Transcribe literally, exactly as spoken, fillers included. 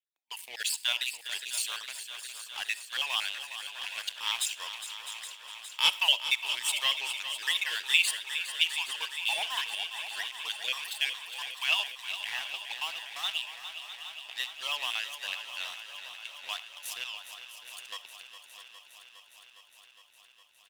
Before studying for this sermon, I didn't realize how much I struggled. I thought people who struggled with greed, or at least people who were already greed, were those who were wealthy and had a lot of money. I didn't realize that uh, people like myself struggled.